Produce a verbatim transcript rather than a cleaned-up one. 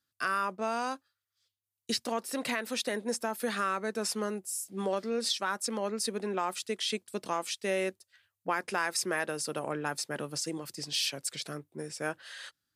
aber ich trotzdem kein Verständnis dafür habe, dass man Models, schwarze Models über den Laufsteg schickt, wo drauf steht White Lives Matters oder All Lives Matter, was immer auf diesen Shirts gestanden ist. Ja.